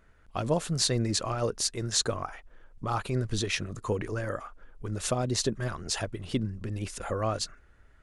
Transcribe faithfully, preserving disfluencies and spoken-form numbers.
I've often seen these islets in the sky, marking the position of the Cordillera, when the far distant mountains have been hidden beneath the horizon.